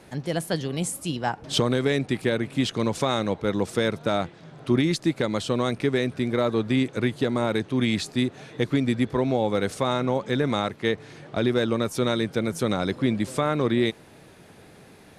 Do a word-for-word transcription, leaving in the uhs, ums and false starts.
durante la stagione estiva. Sono eventi che arricchiscono Fano per l'offerta turistica, ma sono anche eventi in grado di richiamare turisti e quindi di promuovere Fano e le Marche a livello nazionale e internazionale. Quindi Fano rientra